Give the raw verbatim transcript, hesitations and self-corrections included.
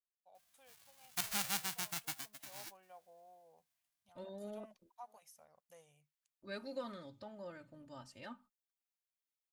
어플 통해서 조금 배워보려고 그냥 그 어, 정도 하고 있어요. 네. 외국어는 어떤 거를 공부하세요?